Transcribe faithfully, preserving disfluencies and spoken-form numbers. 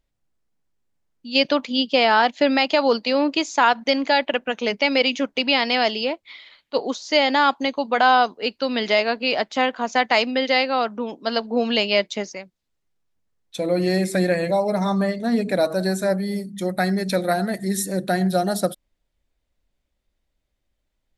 ये तो ठीक है यार। फिर मैं क्या बोलती हूँ कि सात दिन का ट्रिप रख लेते हैं, मेरी छुट्टी भी आने वाली है। तो उससे है ना अपने को बड़ा एक तो मिल जाएगा कि अच्छा खासा टाइम मिल जाएगा और ढूंढ मतलब घूम लेंगे अच्छे से। चलो ये सही रहेगा। और हाँ, मैं ना ये कह रहा था, जैसे अभी जो टाइम ये चल रहा है ना, इस टाइम जाना सबसे